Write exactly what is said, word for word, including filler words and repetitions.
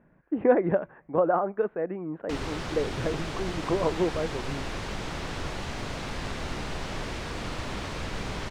Yeah, yeah. Got the uncle standing inside his own flat. Like, go, go out, go buy for me.